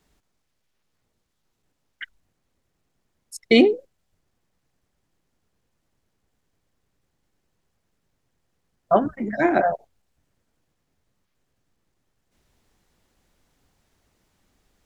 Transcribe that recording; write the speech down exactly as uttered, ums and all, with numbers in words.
Sí, oh my God.